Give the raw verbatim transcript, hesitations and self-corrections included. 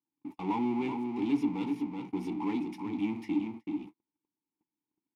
along with Elizabeth, was a great beauty.